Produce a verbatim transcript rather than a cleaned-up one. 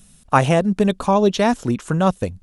I hadn't been a college athlete for nothing.